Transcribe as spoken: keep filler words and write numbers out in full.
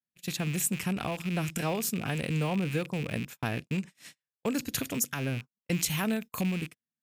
haben, Wissen kann auch nach draußen eine enorme Wirkung entfalten. Und es betrifft uns alle. Interne Kommunikation